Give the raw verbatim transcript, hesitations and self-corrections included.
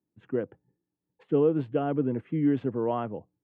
script. Still others died within a few years of arrival.